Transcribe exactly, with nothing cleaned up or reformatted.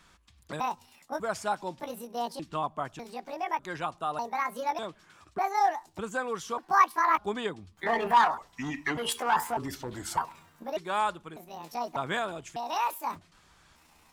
É, vou conversar com o presidente, então, a partir do dia primeiro, que já tá lá em Brasília mesmo. Presidente, presidente, o senhor pode falar comigo? Lorival, eu estou à sua disposição. Obrigado, presidente. Aí, tá vendo a diferença?